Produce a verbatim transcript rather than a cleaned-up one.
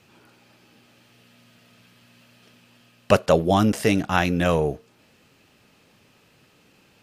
But the one thing I know